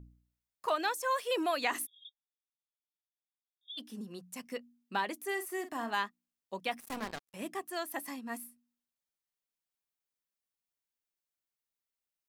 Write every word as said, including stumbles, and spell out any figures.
この商品も安い。地域に密着、マルツースーパーはお客様の生活を支えます。